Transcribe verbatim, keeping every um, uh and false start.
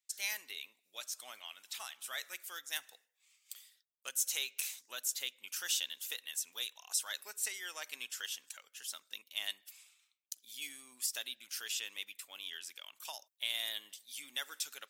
understanding what's going on in the times, right? Like, for example, let's take let's take nutrition and fitness and weight loss, right? Let's say you're like a nutrition coach or something, and you studied nutrition maybe twenty years ago in college, and you never took it